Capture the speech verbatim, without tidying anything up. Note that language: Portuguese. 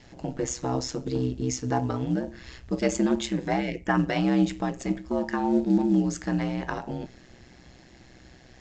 com o pessoal sobre isso da banda, porque se não tiver, também a gente pode sempre colocar um- uma música, né? a- Um,